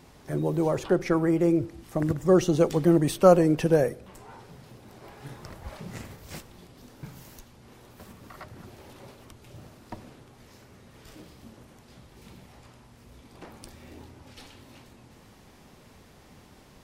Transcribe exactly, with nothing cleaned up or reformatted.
And we'll do our scripture reading from the verses that we're going to be studying today.